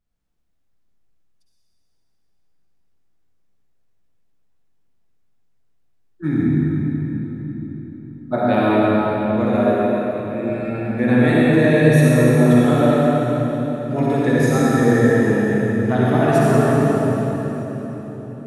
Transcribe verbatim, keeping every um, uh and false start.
Mm. Guarda, guarda, mm, veramente è stata una giornata molto interessante da rifare sicuramente.